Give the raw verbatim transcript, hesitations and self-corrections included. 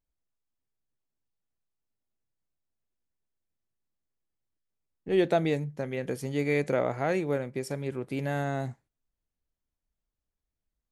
Yo, yo también, también recién llegué de trabajar y bueno, empieza mi rutina.